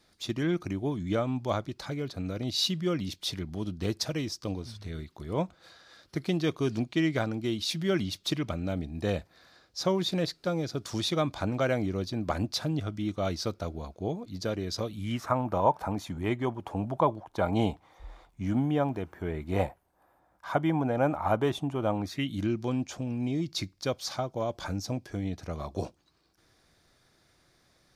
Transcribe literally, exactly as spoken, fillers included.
일 그리고 위안부 합의 타결 전날인 십이월 이십칠일 모두 네 차례 있었던 것으로 되어 있고요. 특히 이제 그 눈길이게 하는 게 십이월 이십칠일 만남인데 서울 시내 식당에서 두 시간 반가량 이뤄진 만찬 협의가 있었다고 하고 이 자리에서 이상덕 당시 외교부 동북아국장이 윤미향 대표에게 합의문에는 아베 신조 당시 일본 총리의 직접 사과와 반성 표현이 들어가고